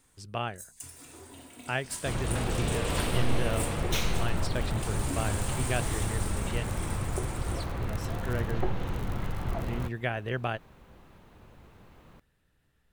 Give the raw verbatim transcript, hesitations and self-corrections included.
his buyer. I expected him to be at the end of my inspection for his buyer. He got there near the beginning. And I said, Gregory, your guy there by